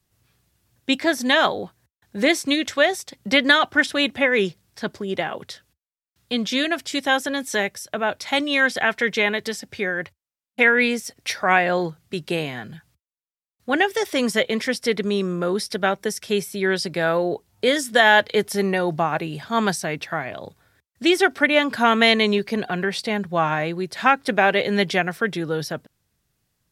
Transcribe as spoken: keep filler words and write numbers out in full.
Because no, this new twist did not persuade Perry to plead out. In June of two thousand six, about ten years after Janet disappeared, Perry's trial began. One of the things that interested me most about this case years ago is that it's a no-body homicide trial. These are pretty uncommon, and you can understand why. We talked about it in the Jennifer Dulos episode.